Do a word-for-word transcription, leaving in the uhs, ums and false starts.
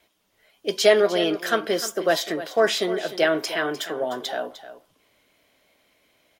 It generally encompassed the western portion of downtown Toronto.